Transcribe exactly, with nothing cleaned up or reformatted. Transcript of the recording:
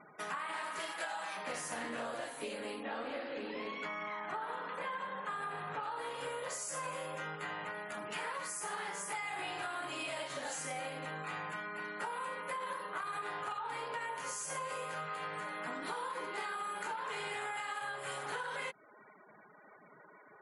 I have to go, yes I know the feeling, know you're leaving. Oh no, I'm calling you to say, I'm capsized, staring on the edge of say. Oh no, I'm calling back to say, I'm home now, I'm coming around, coming.